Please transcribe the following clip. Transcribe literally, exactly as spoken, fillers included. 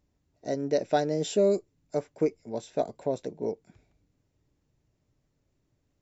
and that financial earthquake was felt across the globe